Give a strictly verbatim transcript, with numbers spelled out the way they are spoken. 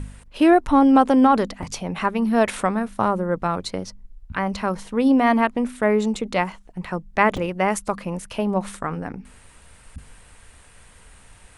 Hereupon Mother nodded at him, having heard from her father about it, and how three men had been frozen to death, and how badly their stockings came off from them.